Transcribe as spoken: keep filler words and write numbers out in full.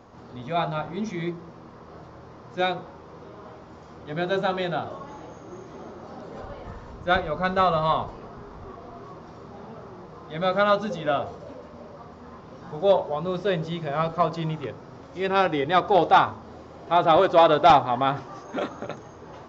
你就按它允许，这样有没有在上面了？这样有看到了哈？有没有看到自己的？不过网络摄影机可能要靠近一点，因为它的脸要够大，它才会抓得到，好吗？